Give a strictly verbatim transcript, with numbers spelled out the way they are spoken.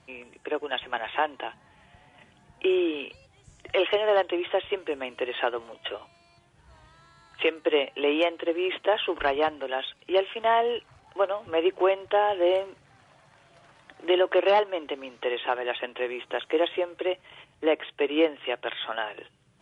creo que una Semana Santa. Y el género de la entrevista siempre me ha interesado mucho. Siempre leía entrevistas subrayándolas y al final, bueno, me di cuenta de, de lo que realmente me interesaba en las entrevistas, que era siempre la experiencia personal.